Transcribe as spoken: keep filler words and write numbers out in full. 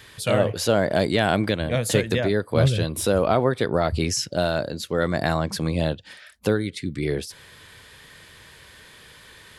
Sorry. Oh, sorry. Uh, yeah, I'm going to oh, take the yeah. beer question. Okay. So I worked at Rockies. Uh, it's where I met Alex, and we had thirty-two beers.